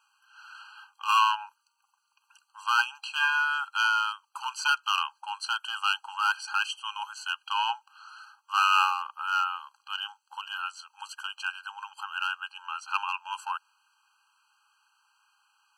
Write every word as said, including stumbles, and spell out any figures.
و اینکه کنسرت دارم، کنسرت توی ونکوور هشت و نه سپتامبر و داریم کلی از موزیکای جدیدمون رو میخوایم ارائه بدیم، از هم آلبوم فارک